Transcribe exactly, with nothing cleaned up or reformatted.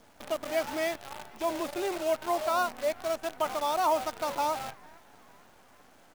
उत्तर प्रदेश में जो मुस्लिम वोटरों का एक तरह से बंटवारा हो सकता था,